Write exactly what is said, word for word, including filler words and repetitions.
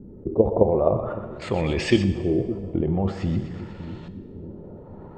Le Korkorla sont les Selukos, les Mosi,